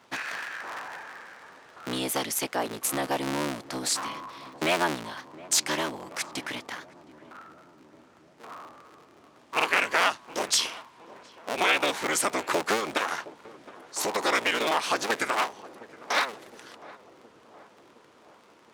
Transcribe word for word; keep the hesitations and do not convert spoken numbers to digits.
見えざる世界につながる門を通して女神が力を送ってくれた。わかるか、ドッチ。お前のふるさとコクーンだ。外から見るのは初めてだろう。